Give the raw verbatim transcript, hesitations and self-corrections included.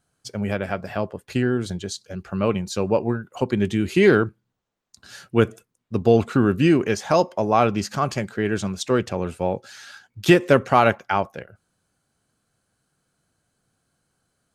and we had to have the help of peers and just and promoting. So what we're hoping to do here with the Bold Crew Review is help a lot of these content creators on the Storytellers Vault get their product out there.